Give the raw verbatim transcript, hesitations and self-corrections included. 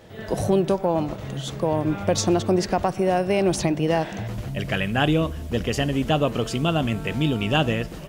Junto con, pues, con personas con discapacidad de nuestra entidad. El calendario, del que se han editado aproximadamente mil unidades,